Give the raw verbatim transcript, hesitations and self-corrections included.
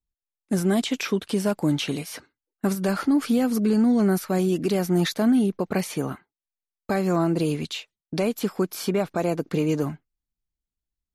Значит, шутки закончились. Вздохнув, я взглянула на свои грязные штаны и попросила: «Павел Андреевич, дайте хоть себя в порядок приведу».